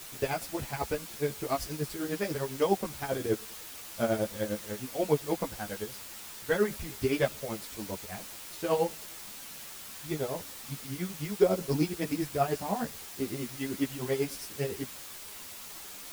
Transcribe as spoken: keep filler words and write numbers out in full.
that's what happened uh, to us in this series thing. There were no competitive, uh, uh, almost no competitors, very few data points to look at. So, you know, you you got to believe in these guys hard. If you if you raise uh, if